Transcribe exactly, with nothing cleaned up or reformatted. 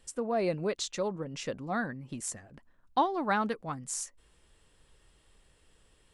It's the way in which children should learn, he said, all around at once.